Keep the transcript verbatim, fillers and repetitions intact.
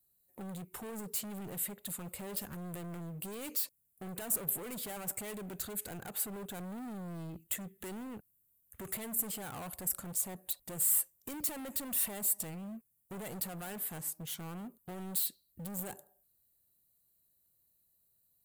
um die positiven Effekte von Kälteanwendungen geht. Und das, obwohl ich ja, was Kälte betrifft, ein absoluter Mini-Typ bin. Du kennst sicher auch das Konzept des Intermittent Fasting oder Intervallfasten schon. Und diese